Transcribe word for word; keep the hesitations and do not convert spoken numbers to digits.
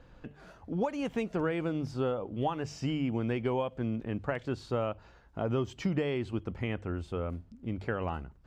What do you think the Ravens uh, want to see when they go up and, and practice uh, uh, those two days with the Panthers um, in Carolina?